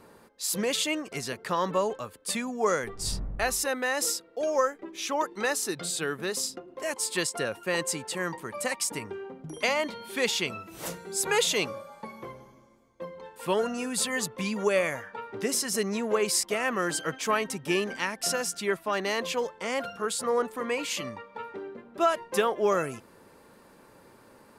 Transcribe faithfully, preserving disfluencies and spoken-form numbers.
Smishing is a combo of two words, S M S or short message service. That's just a fancy term for texting. And phishing. Smishing. Phone users, beware. This is a new way scammers are trying to gain access to your financial and personal information. But don't worry.